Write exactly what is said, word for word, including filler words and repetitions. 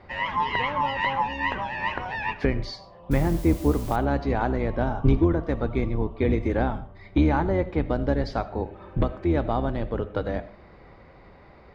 Friends, ಮೆಹಂತಿಪುರ್ Balaji ಆಲಯದ ನಿಗೂಢತೆ ಬಗ್ಗೆ ನೀವು ಕೇಳಿದ್ದೀರಾ? ಈ ಆಲಯಕ್ಕೆ ಬಂದರೆ ಸಾಕು, ಭಕ್ತಿಯ ಭಾವನೆ ಬರುತ್ತದೆ.